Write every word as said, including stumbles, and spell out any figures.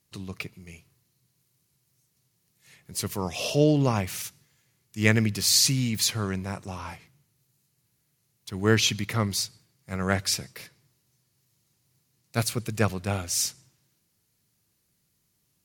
to look at me. And so for her whole life, the enemy deceives her in that lie to where she becomes anorexic. That's what the devil does.